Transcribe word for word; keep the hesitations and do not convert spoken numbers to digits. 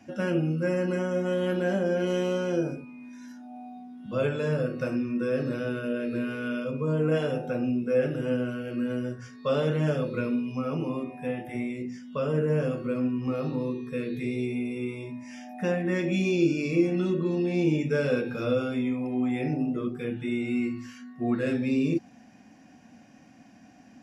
ತಂದನಾನ ಬಳ ತಂದನಾನ ಬಳ ತಂದನಾನ పరబ్రహ్మమొక్కటే పరబ్రహ్మమొక్కటే కడగి ఏనుగు మీద కాయు ఎండొకటి పుడమి